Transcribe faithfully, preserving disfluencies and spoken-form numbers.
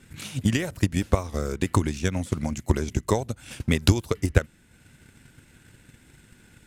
Il est attribué par euh, des collégiens, non seulement du collège de Cordes, mais d'autres établissements.